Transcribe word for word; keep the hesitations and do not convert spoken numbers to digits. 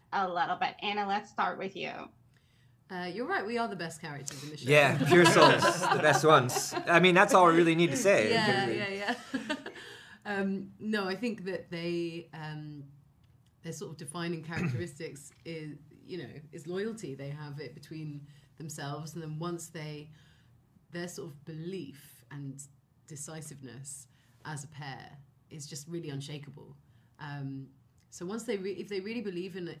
a little bit. Anna, let's start with you. Uh, you're right. We are the best characters in the show. Yeah, pure souls, the best ones. I mean, that's all we really need to say. Yeah, yeah, yeah. um, no, I think that they, um, their sort of defining characteristics is, you know, is loyalty. They have it between themselves, and then once they, their sort of belief and decisiveness as a pair is just really unshakable. Um, so once they, re- if they really believe in